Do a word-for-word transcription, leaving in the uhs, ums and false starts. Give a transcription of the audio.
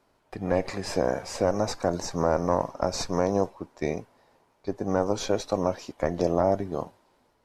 Την έκλεισε σ' ένα σκαλισμένο ασημένιο κουτί και την έδωσε στον αρχικαγκελάριο.